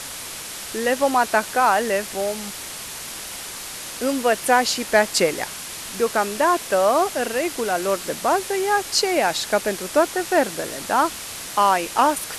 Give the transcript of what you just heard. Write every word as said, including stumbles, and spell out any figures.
le vom ataca, le vom învăța și pe acelea. Deocamdată, regula lor de bază e aceeași ca pentru toate verbele, da? I ask